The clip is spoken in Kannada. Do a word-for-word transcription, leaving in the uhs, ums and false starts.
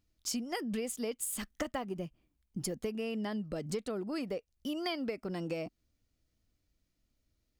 ಚಿನ್ನದ್ ಬ್ರೇಸ್ಲೆಟ್ ಸಖತ್ತಾಗಿದೆ. ಜೊತೆಗೆ ನನ್ ಬಜೆಟ್ ಒಳ್ಗೂ ಇದೆ. ಇನ್ನೇನ್ ಬೇಕು ನಂಗೆ?